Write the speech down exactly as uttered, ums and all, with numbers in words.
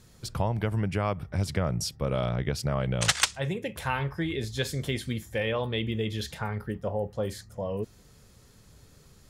This calm government job has guns, but uh, I guess now I know. I think the concrete is just in case we fail. Maybe they just concrete the whole place closed.